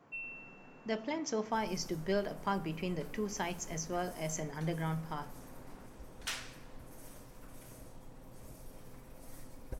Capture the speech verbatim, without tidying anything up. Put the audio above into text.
The plan so far is to build a park between the two sites as well as an underground path.